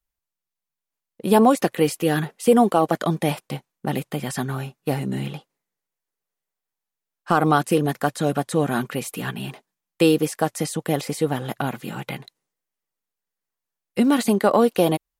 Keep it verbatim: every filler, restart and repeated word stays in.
Ja muista, Christian, sinun kaupat on tehty, välittäjä sanoi ja hymyili. Harmaat silmät katsoivat suoraan Christianiin. Tiivis katse sukelsi syvälle arvioiden. Ymmärsinkö oikein,